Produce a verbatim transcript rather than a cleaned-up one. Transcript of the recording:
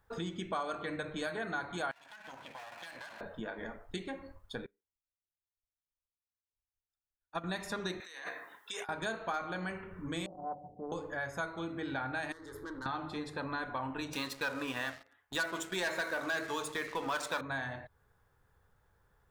Three की power के अंदर किया गया, ना कि आठ टू की पावर के अंदर किया गया। ठीक है, चलिए अब नेक्स्ट हम देखते हैं कि अगर पार्लियामेंट में आपको ऐसा कोई बिल लाना है जिसमें नाम चेंज करना है, बाउंड्री चेंज करनी है, या कुछ भी ऐसा करना है, दो स्टेट को मर्ज करना है,